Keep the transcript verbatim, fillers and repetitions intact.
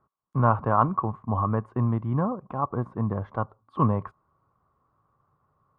Nach der Ankunft Mohammeds in Medina gab es in der Stadt zunächst